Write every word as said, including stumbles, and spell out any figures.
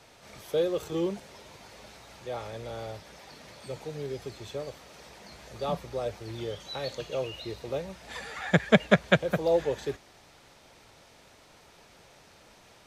Vele groen. Ja, en uh, dan kom je weer tot jezelf. En daarvoor blijven we hier eigenlijk elke keer verlengen. En voorlopig zit